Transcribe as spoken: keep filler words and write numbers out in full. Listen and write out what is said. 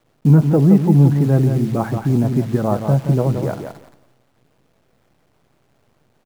نستضيف من خلاله الباحثين في الدراسات العليا.